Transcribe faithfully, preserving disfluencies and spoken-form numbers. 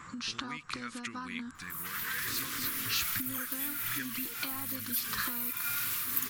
und Staub der Savanne. Spüre, wie die Erde dich trägt.